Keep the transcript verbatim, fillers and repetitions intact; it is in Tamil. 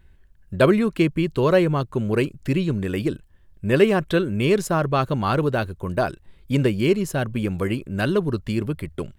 டபிள்யூகேபி தோராயமாக்கும் முறை திரியும் நிலையில், நிலையாற்றல் நேர்சார்பாக மாறுவதாகக் கொண்டால் இந்த ஏரி சார்பியம் வழி நல்ல ஒரு தீர்வு கிட்டும்.